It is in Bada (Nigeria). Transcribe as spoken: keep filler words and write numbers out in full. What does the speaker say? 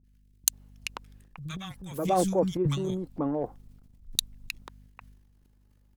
Babang kopi su nikbang oh.